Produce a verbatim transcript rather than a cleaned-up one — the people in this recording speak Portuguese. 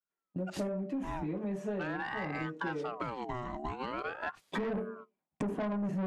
Não foi muito filme isso aí, pô. Que... que... Tô falando isso